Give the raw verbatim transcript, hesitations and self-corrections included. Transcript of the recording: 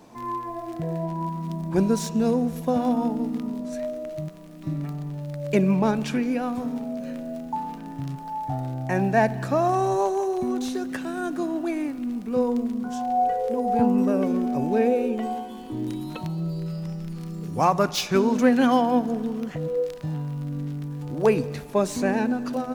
When the snow falls in Montreal and that cold Chicago wind blows November away, while the children all wait for Santa Claus